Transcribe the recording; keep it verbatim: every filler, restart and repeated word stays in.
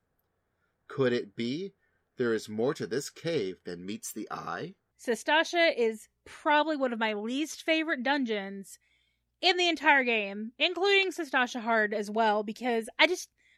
Could it be there is more to this cave than meets the eye? Sestasha is probably one of my least favorite dungeons in the entire game, including Sestasha Hard as well, because I just,